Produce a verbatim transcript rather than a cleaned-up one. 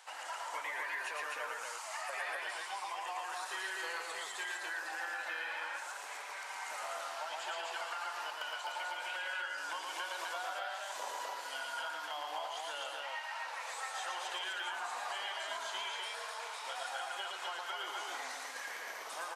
When you're, when you're tilted over. Hey, this is one of my daughter's steers. They have two steers there in the day. White shell coming out from the top of the there and loaded it in the back. And come and watch the show steers and pigs and sheep. But come visit my booth.